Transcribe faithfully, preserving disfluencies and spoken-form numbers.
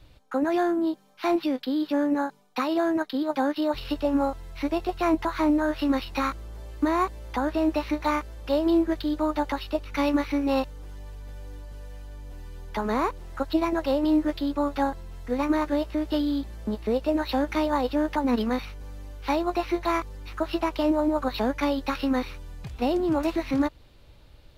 このように、さんじゅうキー以上の、大量のキーを同時押ししても、すべてちゃんと反応しました。まあ、当然ですが、ゲーミングキーボードとして使えますね。とまあ、こちらのゲーミングキーボード、グラマー ブイツーティー についての紹介は以上となります。最後ですが、少しだけ検温をご紹介いたします。例に漏れずスマ